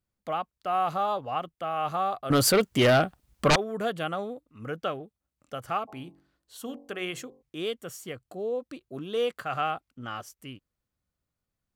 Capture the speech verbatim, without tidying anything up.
प्राप्ताः वार्ताः अनुसृत्य प्रौढजनौ मृतौ, तथापि सूत्रेषु एतस्य कोऽपि उल्लेखः नास्ति।